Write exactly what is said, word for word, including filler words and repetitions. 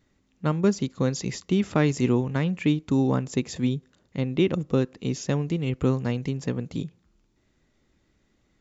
Number sequence IS T five Zero nine three two one six V and Date of birth IS seventeen April nineteen seventy